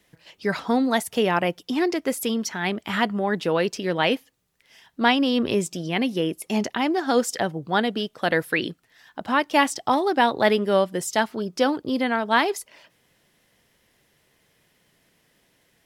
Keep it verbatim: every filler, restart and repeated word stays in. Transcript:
your home less chaotic, and at the same time, add more joy to your life? My name is Deanna Yates, and I'm the host of Wanna Be Clutter-Free, a podcast all about letting go of the stuff we don't need in our lives